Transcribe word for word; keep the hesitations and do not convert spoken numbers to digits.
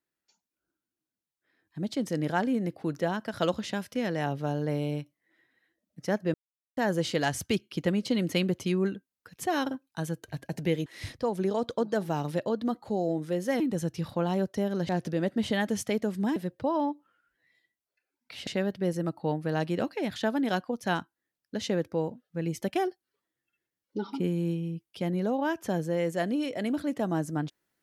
האמת שזה נראה לי נקודה, ככה לא חשבתי עליה, אבל את יודעת, במקרה הזה של להספיק, כי תמיד שנמצאים בטיול קצר, אז את, את, את ברי. טוב, לראות עוד דבר ועוד מקום וזה, אז את יכולה יותר, שאת באמת משנה את ה-state of mind, ופה, כששבת באיזה מקום ולהגיד, אוקיי, עכשיו אני רק רוצה לשבת פה ולהסתכל. נכון. כי, כי אני לא רצה, זה, זה אני, אני מחליטה מה הזמן